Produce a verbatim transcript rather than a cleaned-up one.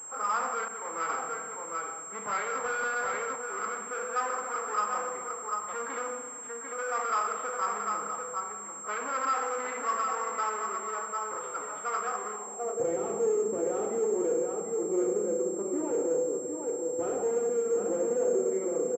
നാല് കഴിച്ച് വന്നാലും കഴിച്ച് വന്നാലും ഈ പഴയതുപോലെ പഴയത് ഒരുമിച്ച് എല്ലാവർക്കും കൂടെ കൂടാൻ സാധിക്കും. എങ്കിലും എങ്കിലും അവർ അദൃശ്യ സാന്നിധ്യം കഴിഞ്ഞ തവണ അതിലേക്ക് വന്നപ്പോഴുണ്ടാകുന്ന വലിയ പ്രശ്നം പ്രശ്നമല്ല ഒരു പ്രയാസവും പരാതിയും കൂടെ സത്യമായിട്ട് സത്യമായിട്ട് പല കോളേജുകളിലും വലിയ അതിഥികളാണ്.